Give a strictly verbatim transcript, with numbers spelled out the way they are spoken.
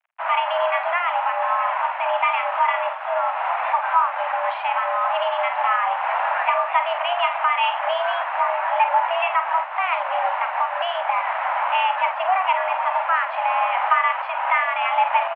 Fare i vini naturali quando forse in Italia ancora nessuno o pochi conoscevano i vini naturali. Siamo stati i primi a fare vini con le bottiglie Tapostel, vino acqua vite, e ti assicuro che non è stato facile far accettare alle persone